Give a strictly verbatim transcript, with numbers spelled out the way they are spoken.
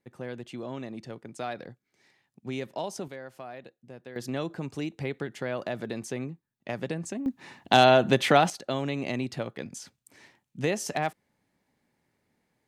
declare that you own any tokens either. We have also verified that there is no complete paper trail evidencing evidencing uh, the trust owning any tokens. This after